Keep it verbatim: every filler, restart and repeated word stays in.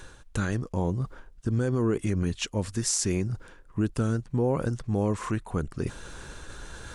Time on, the memory image of this scene returned more and more frequently.